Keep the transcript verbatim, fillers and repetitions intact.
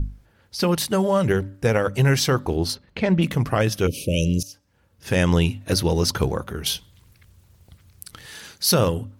So it's no wonder that our inner circles can be comprised of friends, family, as well as coworkers. So